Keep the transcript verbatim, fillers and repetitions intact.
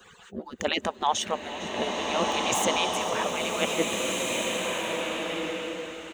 وتلاتة من عشرة مليار جنيه السنة دي، وحوالي واحد